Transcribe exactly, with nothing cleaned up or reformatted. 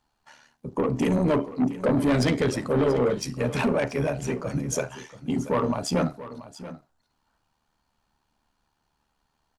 tiene uno confianza en que el psicólogo o el psiquiatra va a quedarse con esa información.